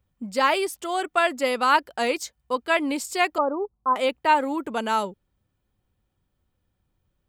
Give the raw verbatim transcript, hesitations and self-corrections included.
जाहि स्टोर पर जयबाक अछि ओकर निश्चय करू आ एकटा रूट बनाउ।